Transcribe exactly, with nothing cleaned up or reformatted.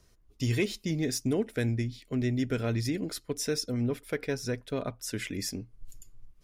Die Richtlinie ist notwendig, um den Liberalisierungsprozess im Luftverkehrssektor abzuschließen.